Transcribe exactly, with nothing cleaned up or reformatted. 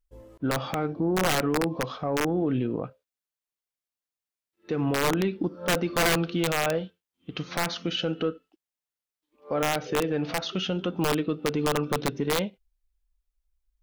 লসাগু আৰু গসাউ উলিওৱা। তে মৌলিক উৎপাদীকৰণ কি হয়? এইটো ফাৰ্ষ্ট কুৱেশ্যনটোত কৰা আছে। দেন ফাৰ্ষ্ট কুৱেশ্যনটোত মৌলিক উৎপাদীকৰণ পদ্ধতিৰে